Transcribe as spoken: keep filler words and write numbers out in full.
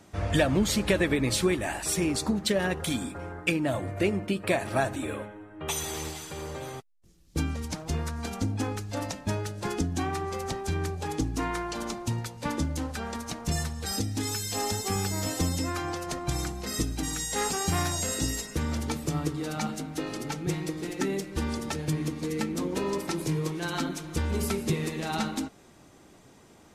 La música de Venezuela se escucha aquí, en Auténtica Radio.